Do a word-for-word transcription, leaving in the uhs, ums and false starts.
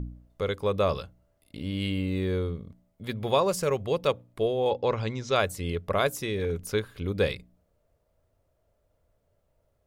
перекладали. І відбувалася робота по організації праці цих людей.